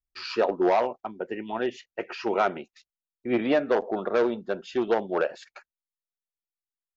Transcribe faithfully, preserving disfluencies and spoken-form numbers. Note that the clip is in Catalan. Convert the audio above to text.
social dual amb matrimonis exogàmics i vivien del conreu intensiu del moresc.